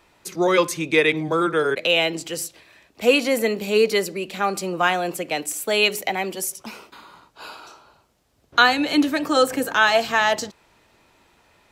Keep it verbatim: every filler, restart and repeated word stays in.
royalty getting murdered, and just pages and pages recounting violence against slaves, and I'm just... I'm in different clothes because I had to